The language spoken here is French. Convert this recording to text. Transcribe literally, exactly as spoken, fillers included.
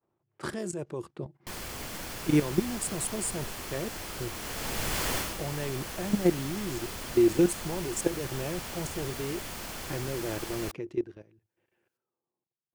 très important. Et en mille neuf cent soixante-quatre, on a une analyse des ossements de Saderner conservés à Novare, dans la cathédrale.